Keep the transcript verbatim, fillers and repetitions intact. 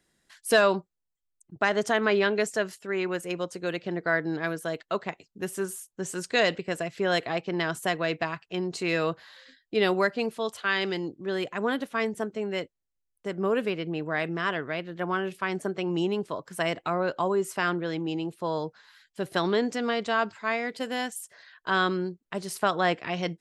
So by the time my youngest of three was able to go to kindergarten, I was like, okay, this is, this is good, because I feel like I can now segue back into, you know, working full time. And really, I wanted to find something that, that motivated me, where I mattered, right? And I wanted to find something meaningful, because I had always found really meaningful fulfillment in my job prior to this. Um, I just felt like I had